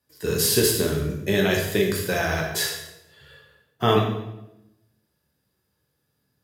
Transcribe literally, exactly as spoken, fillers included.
the system, and I think that, um